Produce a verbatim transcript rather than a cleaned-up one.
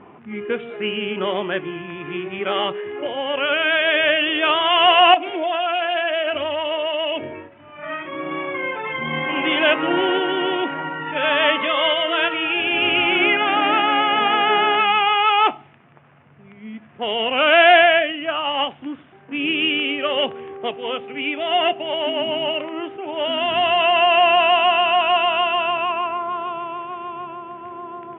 che si non me mira por ella muero. Dile tú que yo le mira y por ella suspiro, pues vivo por su amor.